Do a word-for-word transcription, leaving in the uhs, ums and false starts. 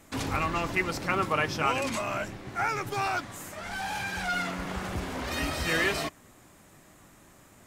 I don't know if he was coming, but I shot him. Oh my elephants! Are you serious?